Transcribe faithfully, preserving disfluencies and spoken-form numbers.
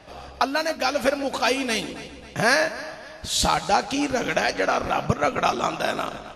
अल्लाह ने गल फिर मुकाई नहीं है। साडा की रगड़ा है जड़ा रब रगड़ा लांदा है ना।